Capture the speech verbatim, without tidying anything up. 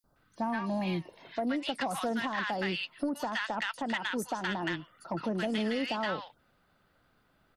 เจ้าแม่วันนี้ก็ขอเชิญทานไปฮู้จักกับคณะผู้สร้างหนังของเพิ่นได้เลยเจ้า